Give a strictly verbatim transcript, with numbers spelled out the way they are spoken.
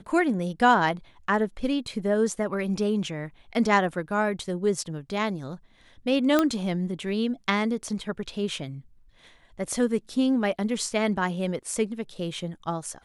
Accordingly, God, out of pity to those that were in danger, and out of regard to the wisdom of Daniel, made known to him the dream and its interpretation, that so the king might understand by him its signification also.